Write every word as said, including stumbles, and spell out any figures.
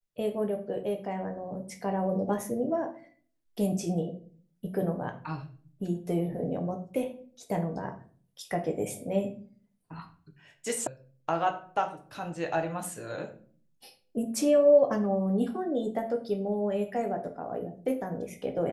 英語力、英会話の力を伸ばすには現地に行くのがいいというふうに思って来たのがきっかけですね。あ、実際上がった感じあります？一応あの日本にいた時も英会話とかはやってたんですけど、